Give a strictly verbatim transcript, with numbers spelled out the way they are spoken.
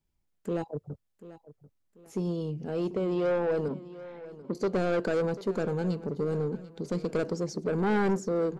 claro, sí, ahí te dio, bueno, justo te ha dado el cabello más chucarmani, porque bueno, tú sabes que Kratos es super manso,